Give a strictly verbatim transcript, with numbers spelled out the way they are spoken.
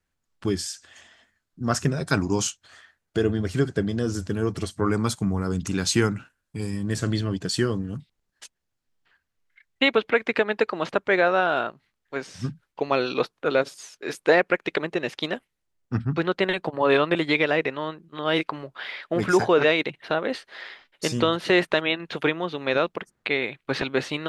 pues más que nada caluroso, pero me imagino que también has de tener otros problemas como la ventilación eh, en esa misma habitación, ¿no? Sí, pues prácticamente como está pegada, Ujú, pues como a los, a las, está prácticamente en la esquina, ujú. pues no tiene como de dónde le llegue el aire, no, no hay como un flujo de Exacto. aire, ¿sabes? Sí. Entonces también sufrimos de humedad porque pues el vecino